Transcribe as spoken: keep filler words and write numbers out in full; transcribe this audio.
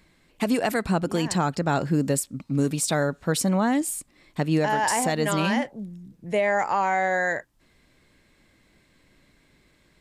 Have you ever publicly yeah. talked about who this movie star person was? Have you ever uh, said his not. name? There are